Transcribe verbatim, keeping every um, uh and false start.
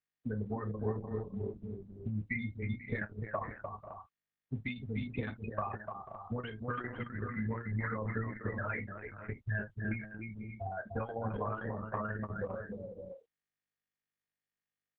the word word word be be can be be can what a word word word here on Thursday night we we go online and find